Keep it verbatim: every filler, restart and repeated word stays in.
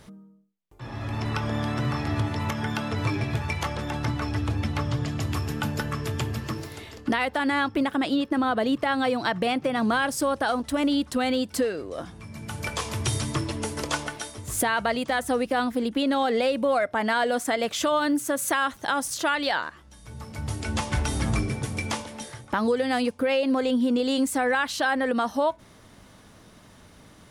Narito na ang pinakamainit na mga balita ngayong twenty ng Marso taong twenty twenty-two. Sa balita sa wikang Filipino, Labor panalo sa eleksyon sa South Australia. Pangulo ng Ukraine muling hiniling sa Russia na lumahok